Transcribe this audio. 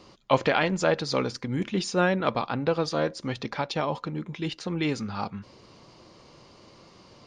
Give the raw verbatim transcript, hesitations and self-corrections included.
Auf der einen Seite soll es gemütlich sein, aber andererseits möchte Katja auch genügend Licht zum Lesen haben.